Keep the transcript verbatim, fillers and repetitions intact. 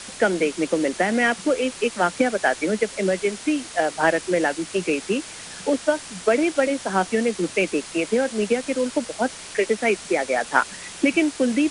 कम देखने को मिलता है। मैं आपको एक एक वाकया बताती हूँ। जब इमरजेंसी भारत में लागू की गई थी, उस वक्त बड़े बड़े सहाफियों ने घुटने टेक किए थे और मीडिया के रोल को बहुत क्रिटिसाइज किया गया था। लेकिन कुलदीप